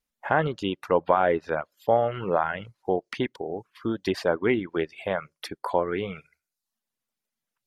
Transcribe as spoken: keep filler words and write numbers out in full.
Hannity provides a phone line for people who disagree with him to call in.